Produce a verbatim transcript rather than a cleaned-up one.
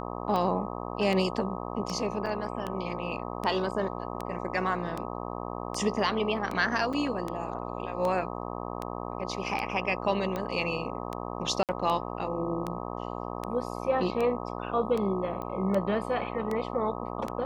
اه يعني طب انت شايفة ده مثلا، يعني هل مثلا الناس اللي كانوا في الجامعة ما مش بتتعاملي معاها معاها قوي، ولا ولا هو ما كانش في حاجة حاجة common يعني مشتركة او بصي، في؟ عشان صحاب ال- المدرسة احنا بنعيش مواقف اكتر.